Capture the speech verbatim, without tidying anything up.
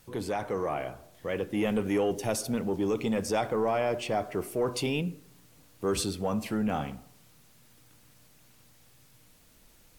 Book of Zechariah, right at the end of the Old Testament. We'll be looking at Zechariah chapter fourteen, verses one through nine.